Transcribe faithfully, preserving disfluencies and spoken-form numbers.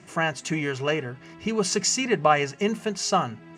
France two years later, he was succeeded by his infant son,